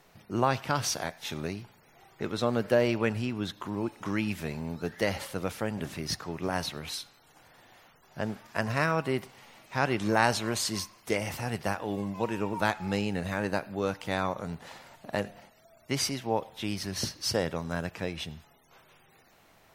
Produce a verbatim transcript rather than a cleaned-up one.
like us, actually. It was on a day when he was gr- grieving the death of a friend of his called Lazarus. And and how did how did Lazarus' death, how did that all, what did all that mean, and how did that work out? And, and this is what Jesus said on that occasion.